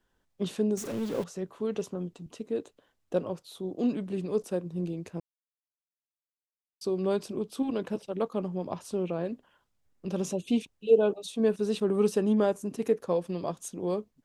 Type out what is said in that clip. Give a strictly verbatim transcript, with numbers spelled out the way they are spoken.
Ich finde es eigentlich auch sehr cool, dass man mit dem Ticket dann auch zu unüblichen Uhrzeiten hingehen kann. So um neunzehn Uhr zu und dann kannst du halt locker nochmal um achtzehn Uhr rein. Und dann ist halt viel, viel jeder das viel mehr für sich, weil du würdest ja niemals ein Ticket kaufen um achtzehn Uhr.